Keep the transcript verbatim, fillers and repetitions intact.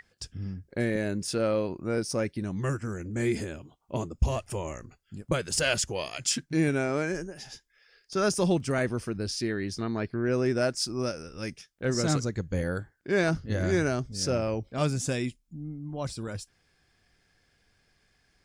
Mm. And so that's like, you know, murder and mayhem on the pot farm yep. by the Sasquatch, you know. And so that's the whole driver for this series. And I'm like, really? That's like, everybody sounds like, like a bear. Yeah. Yeah. You know, yeah. So I was going to say, watch the rest.